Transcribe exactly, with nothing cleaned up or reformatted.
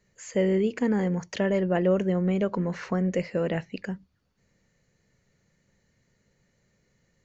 Se dedican a demostrar el valor de Homero como fuente geográfica.